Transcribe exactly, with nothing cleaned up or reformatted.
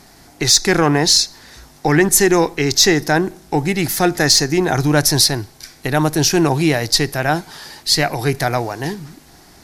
eskerronez, olentzero etxeetan ogirik falta ezedin arduratzen zen. Eramaten zuen ogia etxeetara, zea hogeita lauan, eh?